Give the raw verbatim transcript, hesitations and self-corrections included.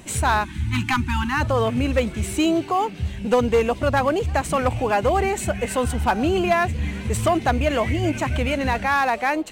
El campeonato dos mil veinticinco, donde los protagonistas son los jugadores, son sus familias, son también los hinchas que vienen acá a la cancha.